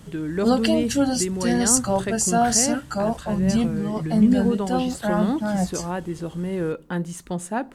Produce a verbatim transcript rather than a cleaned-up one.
de leur donner des moyens très concrets à travers le numéro d'enregistrement qui sera désormais euh, indispensable